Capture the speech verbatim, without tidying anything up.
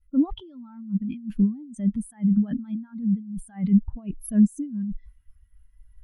The lucky alarm of an influenza decided what might not have been decided quite so soon.